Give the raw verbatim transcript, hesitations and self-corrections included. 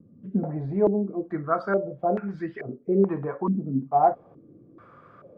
Die Stabilisierung auf dem Wasser befanden sich am Ende der unteren Trag